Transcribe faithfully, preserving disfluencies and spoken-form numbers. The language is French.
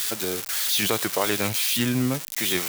De, si je dois te parler d'un film que j'ai